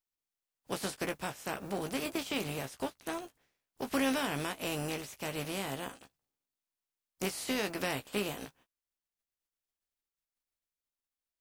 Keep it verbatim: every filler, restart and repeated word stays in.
och som skulle passa både i det kyliga Skottland och på den varma engelska rivieran. Det sög verkligen.